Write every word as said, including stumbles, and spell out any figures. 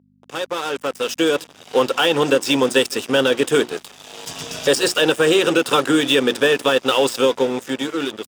Piper Alpha zerstört und hundertsiebenundsechzig Männer getötet. Es ist eine verheerende Tragödie mit weltweiten Auswirkungen für die Ölindustrie.